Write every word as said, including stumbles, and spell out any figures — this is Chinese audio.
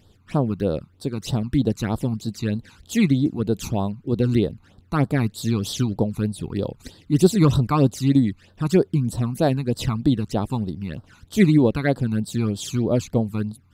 和我的这个墙壁的夹缝之间，距离我的床、我的脸大概只有十五公分左右，也就是有很高的几率，它就隐藏在那个墙壁的夹缝里面，距离我大概可能只有十五、二十公分